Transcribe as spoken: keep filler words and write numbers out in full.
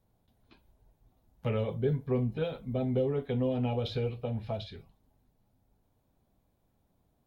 Però ben prompte van veure que no anava a ser tan fàcil.